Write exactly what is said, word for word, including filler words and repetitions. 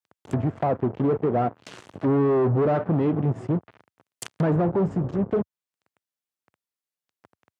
De fato, eu queria pegar o buraco negro em si, mas não consegui. Então